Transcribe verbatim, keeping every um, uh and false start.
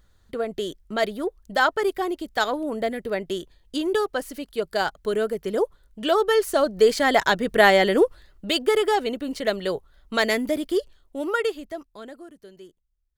టువంటి మరియు దాపరికానికి తావు ఉండనటువంటి Indo Pacific యొక్క పురోగతిలో గ్లోబల్ సౌథ్ దేశాల అభిప్రాయాలను బిగ్గరగా వినిపించడంలో మనందరికీ ఉమ్మడి హితం ఒనగూరుతుంది.